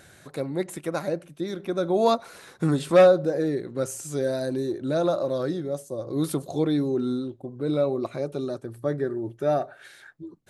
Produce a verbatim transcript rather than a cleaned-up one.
كان ميكس كده، حاجات كتير كده جوه. مش فاهم ده ايه، بس يعني لا لا رهيب يا اسطى، يوسف خوري والقنبله والحاجات اللي هتنفجر وبتاع.